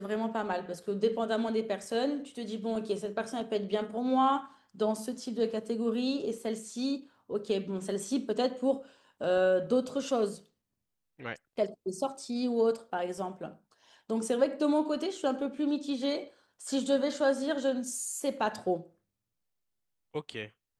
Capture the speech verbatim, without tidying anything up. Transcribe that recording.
vraiment pas mal parce que dépendamment des personnes, tu te dis, bon, ok, cette personne, elle peut être bien pour moi dans ce type de catégorie et celle-ci, ok, bon, celle-ci peut-être pour euh, d'autres choses, Ouais. quelques sorties ou autres, par exemple. Donc, c'est vrai que de mon côté, je suis un peu plus mitigée. Si je devais choisir, je ne sais pas trop. Ok.